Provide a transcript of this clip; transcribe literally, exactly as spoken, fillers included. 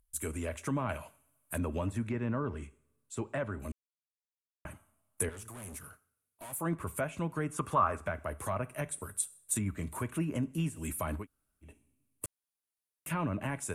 go the extra mile, and the ones who get in early, so everyone. There's Grainger, offering professional-grade supplies backed by product experts, so you can quickly and easily find what you need. Count on access